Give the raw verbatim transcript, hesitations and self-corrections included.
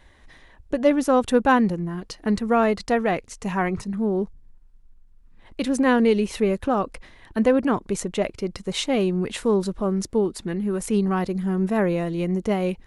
But they resolved to abandon that and to ride direct to Harrington Hall. It was now nearly three o'clock, and they would not be subjected to the shame which falls upon sportsmen who are seen riding home very early in the day.